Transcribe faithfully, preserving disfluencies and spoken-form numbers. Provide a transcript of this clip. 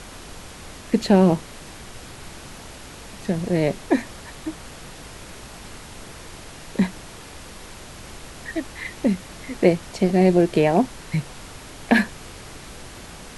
그쵸. 그쵸. 네. 네. 네. 제가 해볼게요. 네.